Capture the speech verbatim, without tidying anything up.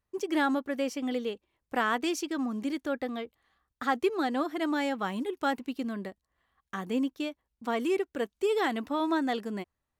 French ഗ്രാമപ്രദേശങ്ങളിലെ പ്രാദേശിക മുന്തിരിത്തോട്ടങ്ങൾ അതിമനോഹരമായ വൈൻ ഉത്പാദിപ്പിക്കുന്നുണ്ട്; അതെനിക്ക് വലിയൊരു പ്രത്യേക അനുഭവമാ നൽകുന്നെ.